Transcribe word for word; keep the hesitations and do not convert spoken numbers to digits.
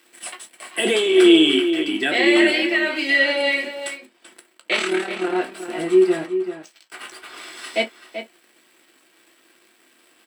Eddie! Eddie W. Eddie W. Eddie W. Eddie W.